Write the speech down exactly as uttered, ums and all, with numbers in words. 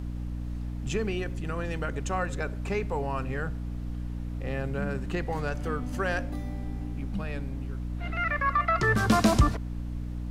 Jimmy, if you know anything about guitar, he's got the capo on here, and uh, the capo on that third fret. You playing your